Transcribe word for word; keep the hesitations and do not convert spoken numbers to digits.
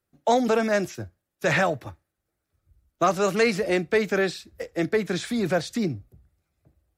andere mensen te helpen. Laten we dat lezen in Petrus, in Petrus vier, vers tien.